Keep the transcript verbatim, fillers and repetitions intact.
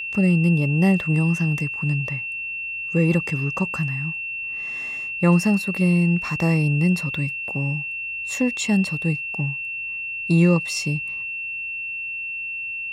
폰에 있는 옛날 동영상들 보는데 왜 이렇게 울컥하나요? 영상 속엔 바다에 있는 저도 있고 술 취한 저도 있고 이유 없이